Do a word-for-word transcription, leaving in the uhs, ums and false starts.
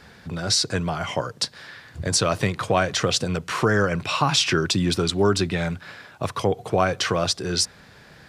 in my heart. And so I think quiet trust in the prayer and posture, to use those words again, of quiet trust is